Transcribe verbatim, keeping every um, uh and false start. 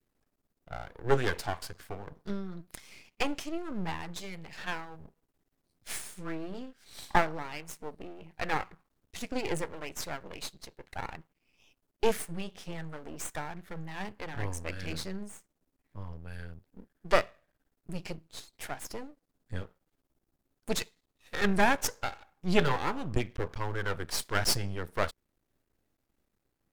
uh, really a toxic form. Mm. And can you imagine how free our lives will be, and our, particularly as it relates to our relationship with God, if we can release God from that and our oh, expectations? Man. Oh, man. That we could trust him? Yep. Which, and that's, uh, you know, I'm a big proponent of expressing your frustration.